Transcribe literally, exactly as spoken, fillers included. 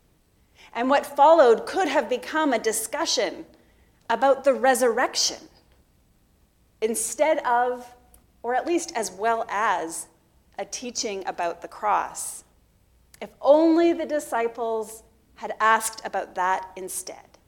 And what followed could have become a discussion about the resurrection instead of, or at least as well as, a teaching about the cross. If only the disciples had asked about that instead.